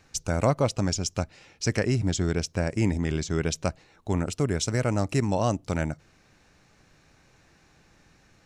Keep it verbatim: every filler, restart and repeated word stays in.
ja rakastamisesta sekä ihmisyydestä ja inhimillisyydestä, kun studiossa vieraana on Kimmo Anttonen.